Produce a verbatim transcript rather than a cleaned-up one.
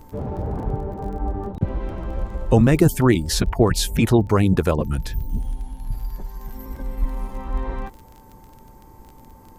omega three supports fetal brain development.